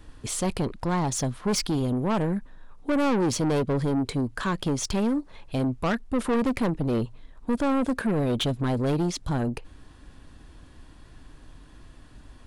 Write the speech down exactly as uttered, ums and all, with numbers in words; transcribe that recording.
A second glass of whiskey and water would always enable him to cock his tail and bark before the company with all the courage of my lady's pug.